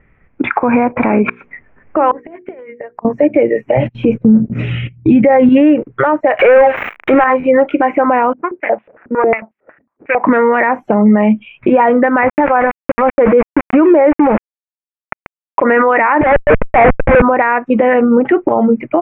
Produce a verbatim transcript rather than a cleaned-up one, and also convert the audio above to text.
de correr atrás. Com certeza, com certeza, certíssimo. E daí, nossa, eu imagino que vai ser o maior sucesso na sua comemoração, né? E ainda mais que agora você decidiu mesmo comemorar, né? Comemorar a vida é muito bom, muito bom